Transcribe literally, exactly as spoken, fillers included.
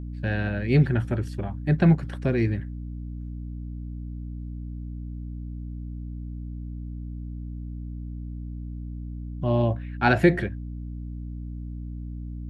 فيمكن اختار السرعة. انت ممكن تختار ايه بينهم؟ اه، على فكرة